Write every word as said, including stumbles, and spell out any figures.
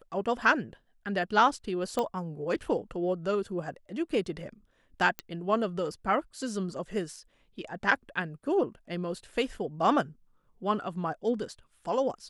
out of hand, and at last he was so ungrateful toward those who had educated him, that in one of those paroxysms of his, he attacked and killed a most faithful Brahman, one of my oldest followers.